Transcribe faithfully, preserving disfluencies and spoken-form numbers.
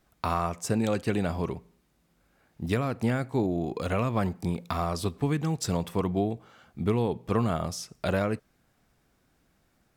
a ceny letěly nahoru. Dělat nějakou relevantní a zodpovědnou cenotvorbu bylo pro nás realitní.